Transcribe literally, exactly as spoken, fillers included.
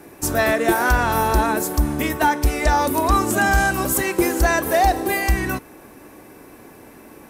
Férias, e daqui a alguns anos, se quiser ter filho.